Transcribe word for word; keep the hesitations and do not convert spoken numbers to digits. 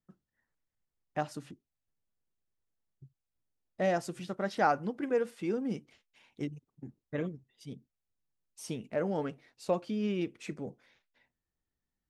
É a surfi- é a surfista prateada. No primeiro filme, ele era um, sim, sim, era um homem. Só que, tipo,